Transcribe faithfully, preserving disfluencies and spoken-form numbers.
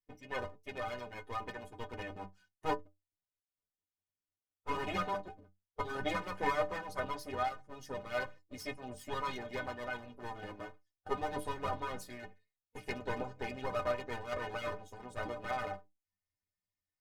tiene, tiene años esto antes que nosotros creemos. Podríamos, podríamos quedar pensando si va a funcionar y si funciona y el día de mañana hay un problema. ¿Cómo nosotros vamos a decir? Es que no tenemos técnicos para que te den arreglado, nosotros no sabemos nada.